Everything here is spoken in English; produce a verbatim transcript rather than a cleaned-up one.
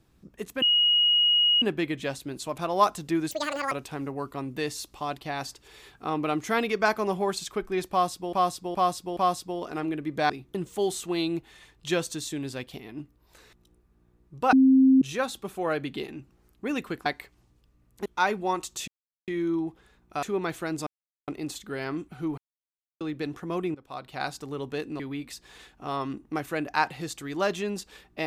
it's been a big adjustment, so I've had a lot to do this. We haven't had a lot of time to work on this podcast, um, but I'm trying to get back on the horse as quickly as possible, possible, possible, possible, and I'm going to be back in full swing just as soon as I can. But just before I begin, really quick, like, I want to uh, two of my friends on, on Instagram who really been promoting the podcast a little bit in the few weeks. Um, my friend at History Legends and